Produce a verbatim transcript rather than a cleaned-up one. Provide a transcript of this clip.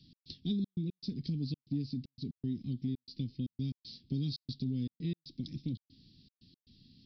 And at the moment, I take the covers off, yes, it does look very ugly and stuff like that, but that's just the way it is. But if I